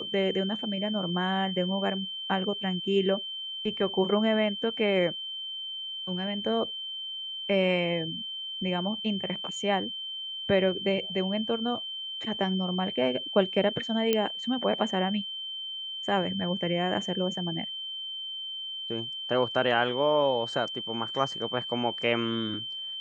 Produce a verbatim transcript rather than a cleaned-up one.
de, de una familia normal, de un hogar algo tranquilo, y que ocurra un evento que, un evento, eh, digamos, interespacial, pero de, de un entorno, o sea, tan normal que cualquiera persona diga, eso me puede pasar a mí, ¿sabes? Me gustaría hacerlo de esa manera. Sí. ¿Te gustaría algo, o sea, tipo más clásico? Pues como que mm,